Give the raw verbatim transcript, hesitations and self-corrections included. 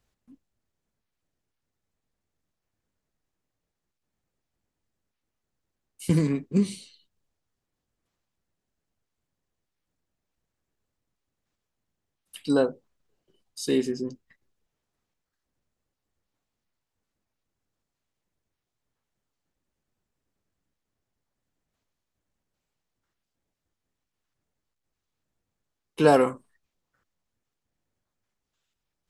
Claro, sí, sí, sí. Claro,